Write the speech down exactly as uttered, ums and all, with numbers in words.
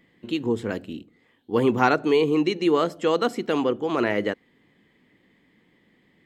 की घोषणा की। वहीं भारत में हिंदी दिवस चौदह सितंबर को मनाया जाता है।